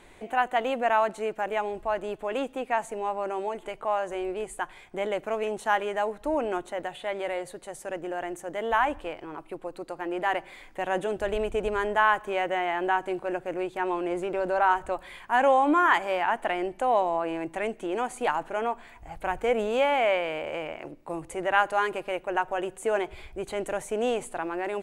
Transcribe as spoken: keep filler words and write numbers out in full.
Entrata libera, oggi parliamo un po' di politica, si muovono molte cose in vista delle provinciali d'autunno, c'è da scegliere il successore di Lorenzo Dell'Ai che non ha più potuto candidare per raggiunto limiti di mandati ed è andato in quello che lui chiama un esilio dorato a Roma, e a Trento, in Trentino, si aprono eh, praterie, e, considerato anche che con la coalizione di centrosinistra, magari un